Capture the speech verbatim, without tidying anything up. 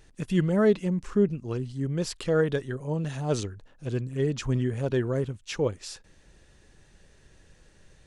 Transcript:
If you married imprudently, you miscarried at your own hazard at an age when you had a right of choice.